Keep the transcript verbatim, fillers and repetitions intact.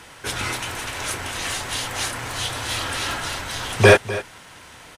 that that